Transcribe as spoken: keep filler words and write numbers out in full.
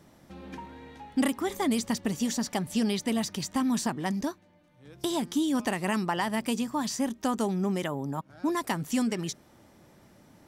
¿Recuerdan estas preciosas canciones de las que estamos hablando? He aquí otra gran balada que llegó a ser todo un número uno. Una canción de mis...